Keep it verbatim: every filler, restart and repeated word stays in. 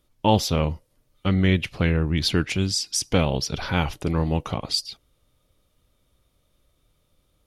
Also, a Mage player researches spells at half the normal cost.